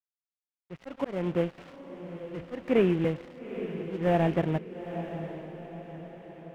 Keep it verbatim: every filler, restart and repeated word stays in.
de ser coherentes, de ser creíbles y de dar alternativas.